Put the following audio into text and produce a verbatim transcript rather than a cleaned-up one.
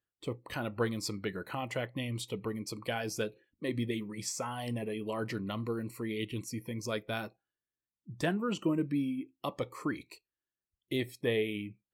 to kind of bring in some bigger contract names, to bring in some guys that maybe they re-sign at a larger number in free agency, things like that. Denver's going to be up a creek if they